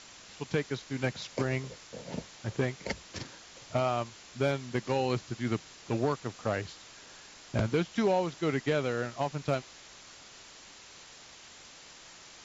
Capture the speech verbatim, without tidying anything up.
will take us through next spring, I think. Um, then the goal is to do the, the work of Christ. And those two always go together, and oftentimes